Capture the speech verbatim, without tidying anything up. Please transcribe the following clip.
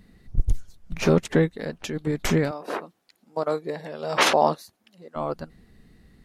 George Creek, a tributary of the Monongahela, forms the northern border.